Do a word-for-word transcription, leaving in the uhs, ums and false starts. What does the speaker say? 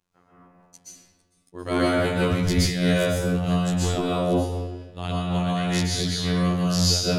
We're back at W T F nine twelve nine one eight zero seven.